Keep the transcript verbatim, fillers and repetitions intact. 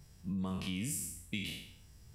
monkeys eat.